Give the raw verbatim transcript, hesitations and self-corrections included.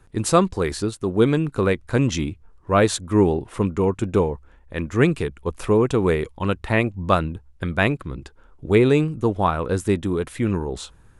In some places, the women collect kanji, rice gruel, from door to door and drink it or throw it away on a tank bund embankment, wailing the while as they do at funerals.